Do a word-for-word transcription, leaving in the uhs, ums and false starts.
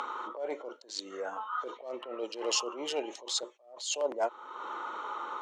con pari cortesia, per quanto un leggero sorriso gli fosse apparso agli anni